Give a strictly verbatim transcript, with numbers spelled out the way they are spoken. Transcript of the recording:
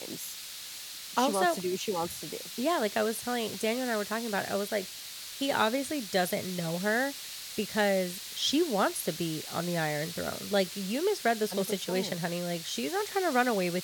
She also, wants to do what she wants to do. Yeah, like I was telling, Daniel and I were talking about it. I was like, he obviously doesn't know her because she wants to be on the Iron Throne. Like, you misread this whole situation, honey. Like, she's not trying to run away with